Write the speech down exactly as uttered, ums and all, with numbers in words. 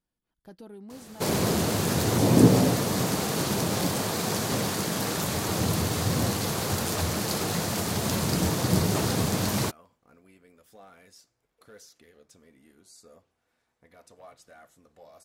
который мы знаем. On weaving the flies, Chris gave it to me to use, so I got to watch that from the boss.